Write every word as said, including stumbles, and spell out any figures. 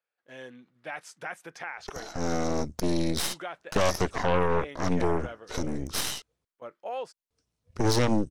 And that's that's the task, right? Uh, these you got the gothic horror underpinnings. But also, because I'm